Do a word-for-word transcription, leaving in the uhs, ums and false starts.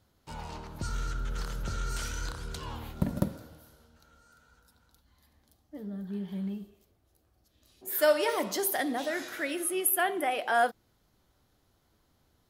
I love you, Vinny. So yeah, just another crazy Sunday of